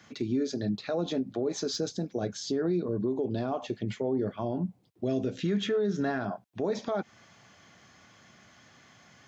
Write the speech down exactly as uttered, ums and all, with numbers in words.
to use an intelligent voice assistant like Siri or Google Now to control your home? Well, the future is now. VoicePod